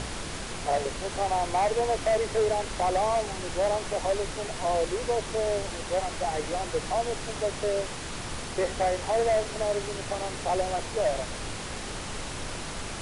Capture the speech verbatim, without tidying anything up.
میکنم. مردم تاریخ ایران سلام، امیدوارم که حالتون عالی باشه، امیدوارم که ایام به کامتون باشه، بهترین های براتون آرزو میکنم، سلامتی آرام.